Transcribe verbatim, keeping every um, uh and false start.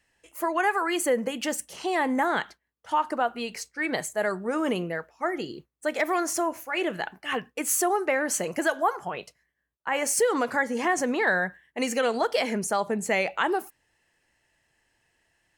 For whatever reason, they just cannot talk about the extremists that are ruining their party. It's like everyone's so afraid of them. God, it's so embarrassing. Because at one point, I assume McCarthy has a mirror and he's going to look at himself and say, I'm a